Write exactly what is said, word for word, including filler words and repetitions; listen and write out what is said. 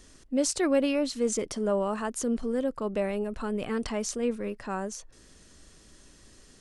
Mister Whittier's visit to Lowell had some political bearing upon the anti-slavery cause.